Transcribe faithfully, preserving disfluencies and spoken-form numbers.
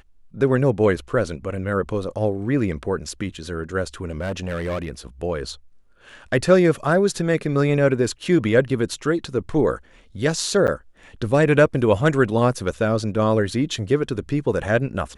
There were no boys present, but in Mariposa all really important speeches are addressed to an imaginary audience of boys. I tell you, if I was to make a million out of this Q B, I'd give it straight to the poor. Yes, sir. Divide it up into a hundred lots of a thousand dollars each and give it to the people that hadn't nothing.